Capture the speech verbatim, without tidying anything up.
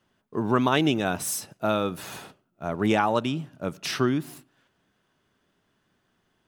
reminding us of uh, reality, of truth,